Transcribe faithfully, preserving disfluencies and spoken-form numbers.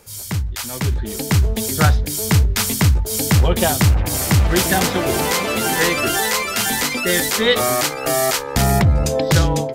It's not good for you. Trust me. Work out three times a week. It's very good. Stay fit. So